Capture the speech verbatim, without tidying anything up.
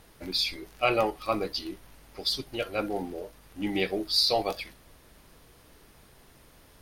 Monsieur Alain Ramadier, pour soutenir l'amendement numéro cent vingt-huit.